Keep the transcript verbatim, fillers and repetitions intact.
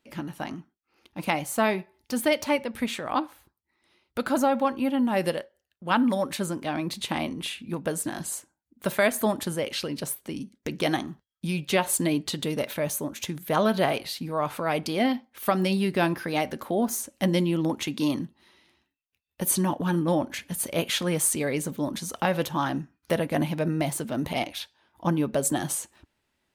kind of thing. Okay, so does that take the pressure off? Because I want you to know that it, one launch isn't going to change your business. The first launch is actually just the beginning. You just need to do that first launch to validate your offer idea. From there, you go and create the course, and then you launch again. It's not one launch. It's actually a series of launches over time that are going to have a massive impact on your business.